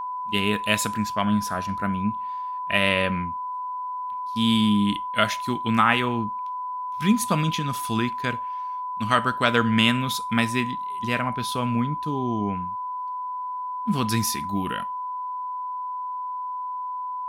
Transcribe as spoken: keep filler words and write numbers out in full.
E aí, essa é a principal mensagem pra mim. É... Que eu acho que o, o Niall, principalmente no Flickr, no Harperqueather menos, mas ele, ele era uma pessoa muito... Não vou dizer insegura.